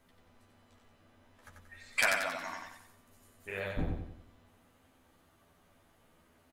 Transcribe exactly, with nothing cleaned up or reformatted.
Kind of dumb. Yeah.